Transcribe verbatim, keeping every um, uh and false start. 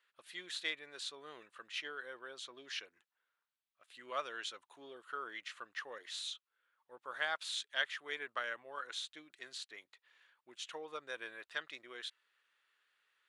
A few stayed in the saloon from sheer irresolution. A few others of cooler courage from choice, or perhaps actuated by a more astute instinct, which told them that in attempting to